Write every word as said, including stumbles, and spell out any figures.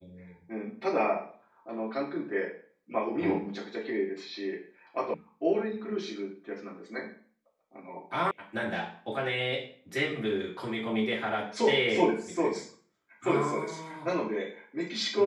うん、ただあのカンクンって、まあ、海もむちゃくちゃ綺麗ですし、あとオールインクルーシブってやつなんですね。あのあなんだお金全部込み込みで払って、そうそうですそうですそうですそうです。なのでメキシコ